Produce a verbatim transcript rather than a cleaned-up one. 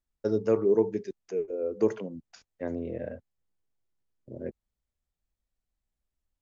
الدوري الاوروبي ضد دورتموند يعني.